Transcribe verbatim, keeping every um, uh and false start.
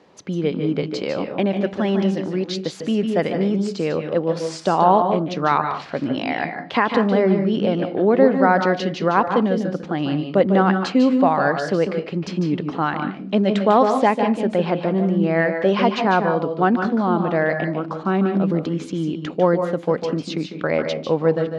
speed it needed to. And if the plane doesn't reach the speeds that it needs to, it will stall and drop from the air. Captain Larry Wheaton ordered Roger to drop the nose of the plane, but not too far so it could continue to climb. In the twelve seconds that they had been in the air, they had traveled one kilometer and were climbing over D C towards the fourteenth Street Bridge over the